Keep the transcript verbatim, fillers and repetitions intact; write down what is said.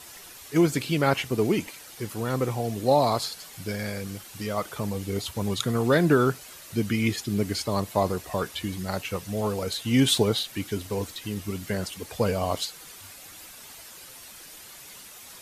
it was the key matchup of the week. If Ram at home lost, then the outcome of this one was going to render the Beast and the Gaston Father Part two's matchup more or less useless because both teams would advance to the playoffs.